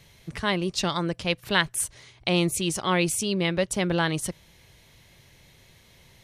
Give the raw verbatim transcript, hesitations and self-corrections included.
Khayelitsha on the Cape Flats. A N C's R E C member Thembelani